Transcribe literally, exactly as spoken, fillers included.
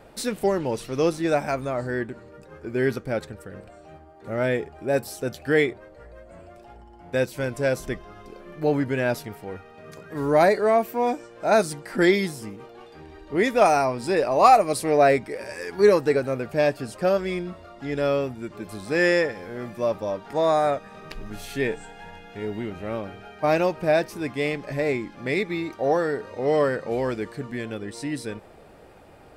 First and foremost, for those of you that have not heard, there is a patch confirmed. All right, that's that's great. That's fantastic. What we've been asking for, right, Rafa? That's crazy. We thought that was it. A lot of us were like, we don't think another patch is coming. You know, that this is it. Blah blah blah. It was shit. Yeah, we was wrong. Final patch of the game. Hey, maybe, or or or there could be another season.